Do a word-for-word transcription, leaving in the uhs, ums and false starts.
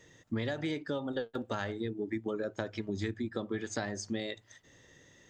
मेरा भी एक मतलब भाई है, वो भी बोल रहा था कि मुझे भी कंप्यूटर साइंस में